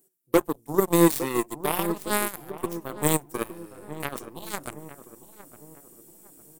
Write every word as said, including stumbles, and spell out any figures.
dopo due mesi di barba, finalmente a casa mia,